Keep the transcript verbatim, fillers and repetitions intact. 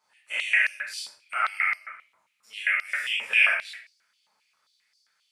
And, um, you know, I think that